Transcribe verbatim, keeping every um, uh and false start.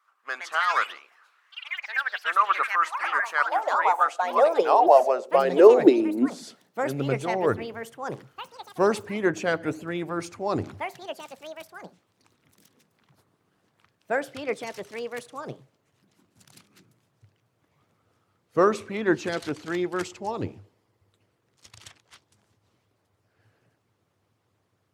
mentality. Turn over to First Peter chapter three, verse twenty. Noah was by no means in the majority. First Peter chapter three, verse twenty. First Peter chapter three, verse twenty. First Peter chapter three, verse twenty. First Peter chapter three, verse twenty.